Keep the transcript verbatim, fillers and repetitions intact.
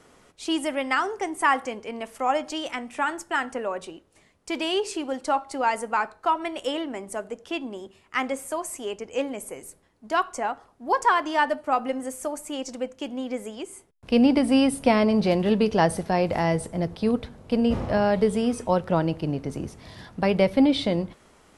She is a renowned consultant in nephrology and transplantology. Today, she will talk to us about common ailments of the kidney and associated illnesses. Doctor, what are the other problems associated with kidney disease? Kidney disease can in general be classified as an acute kidney uh, disease or chronic kidney disease. By definition,